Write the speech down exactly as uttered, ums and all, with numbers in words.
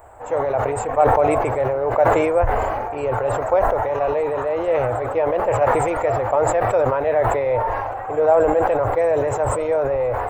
Que la principal política es la educativa y el presupuesto, que es la ley de leyes, efectivamente ratifica ese concepto, de manera que indudablemente nos queda el desafío de